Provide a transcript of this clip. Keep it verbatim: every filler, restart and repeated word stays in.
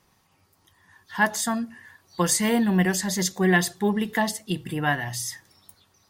Hudson posee numerosas escuelas públicas y privadas.